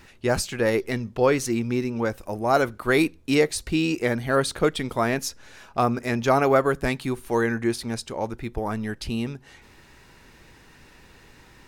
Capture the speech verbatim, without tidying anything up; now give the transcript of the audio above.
yesterday in Boise, meeting with a lot of great E X P and Harris coaching clients. Um, and Jonna Weber, thank you for introducing us to all the people on your team.